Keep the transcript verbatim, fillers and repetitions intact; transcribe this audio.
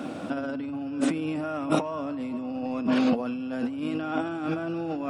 هم فيها خالدون والذين آمنوا